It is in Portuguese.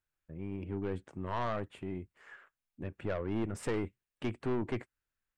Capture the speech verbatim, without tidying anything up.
em Rio Grande do Norte, né, Piauí, não sei. O que que tu, que que